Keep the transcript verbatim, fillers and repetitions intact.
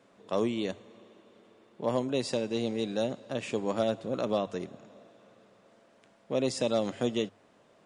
قوية، وهم ليس لديهم إلا الشبهات والأباطيل، وليس لهم حجج